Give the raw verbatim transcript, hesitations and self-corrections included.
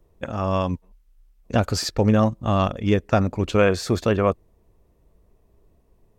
um, ako si spomínal, uh, je tam kľúčové sústreďovať